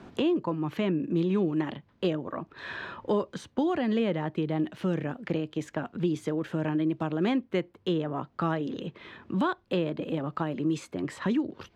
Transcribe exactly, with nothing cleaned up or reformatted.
en komma fem miljoner euro. Och spåren leder till den förra grekiska viceordföranden i parlamentet, Eva Kaili. Vad är det Eva Kaili misstänks ha gjort?